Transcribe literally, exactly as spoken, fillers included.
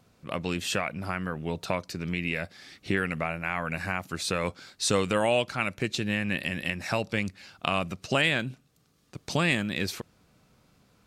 I believe Schottenheimer will talk to the media here in about an hour and a half or so. So they're all kind of pitching in and, and helping. Uh, the plan, the plan is for